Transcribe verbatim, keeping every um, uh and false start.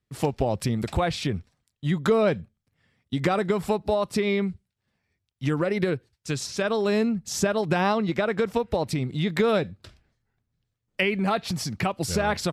football team. The question, you good? You got a good football team? You're ready to, to settle in, settle down? You got a good football team. You good? Aiden Hutchinson, couple yeah. sacks.